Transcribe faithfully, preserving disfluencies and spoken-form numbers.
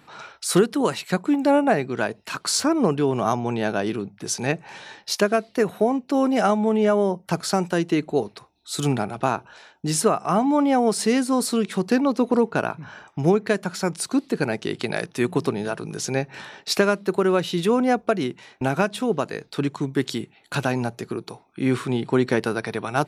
それとは比較にならないぐらいたくさんの量のアンモニアがいるんですね。したがって本当にアンモニアをたくさん炊いていこうとするならば、実はアンモニアを製造する拠点のところからもう一回たくさん作っていかなきゃいけないということになるんですね。したがってこれは非常にやっぱり長丁場で取り組むべき課題になってくるというふうにご理解いただければな